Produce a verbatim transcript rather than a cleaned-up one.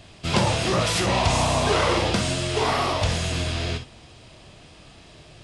Oppression!